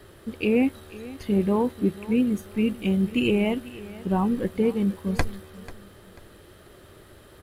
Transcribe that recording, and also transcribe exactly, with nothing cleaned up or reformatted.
A trade-off between speed, anti-air, ground attack and cost.